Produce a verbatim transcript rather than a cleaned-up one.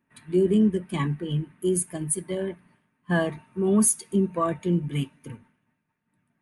during the campaign is considered her most important breakthrough.